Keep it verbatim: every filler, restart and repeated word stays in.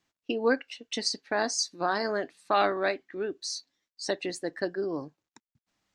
He worked to suppress violent far-right groups such as the Cagoule.